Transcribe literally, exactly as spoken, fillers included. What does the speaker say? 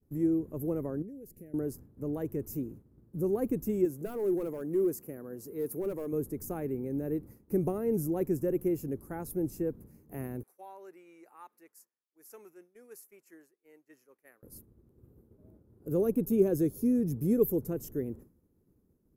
view of one of our newest cameras, the Leica T. The Leica T is not only one of our newest cameras, it's one of our most exciting in that it combines Leica's dedication to craftsmanship and quality optics with some of the newest features in digital cameras. The Leica T has a huge, beautiful touchscreen.